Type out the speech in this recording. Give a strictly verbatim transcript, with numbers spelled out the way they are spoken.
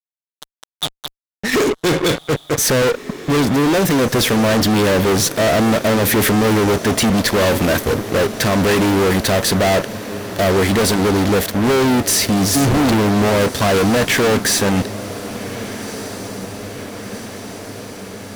So there's, the another thing that this reminds me of is, uh, I'm, I don't know if you're familiar with the T B twelve method, right? Tom Brady, where he talks about uh, where he doesn't really lift weights, he's mm-hmm. doing more plyometrics and